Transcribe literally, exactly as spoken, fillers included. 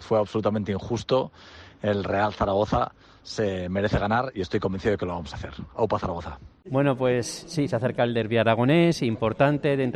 fue absolutamente injusto. El Real Zaragoza se merece ganar y estoy convencido de que lo vamos a hacer. Aupa Zaragoza. Bueno, pues sí, se acerca el derbi aragonés, importante dentro